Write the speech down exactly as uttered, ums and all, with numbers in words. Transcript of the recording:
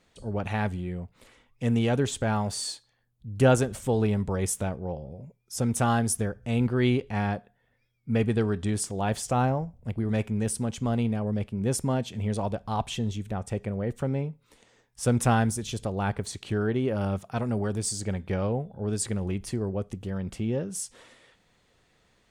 or what have you, and the other spouse doesn't fully embrace that role. Sometimes they're angry at maybe the reduced lifestyle, like we were making this much money, now we're making this much, and here's all the options you've now taken away from me. Sometimes it's just a lack of security of, I don't know where this is going to go or where this is going to lead to or what the guarantee is.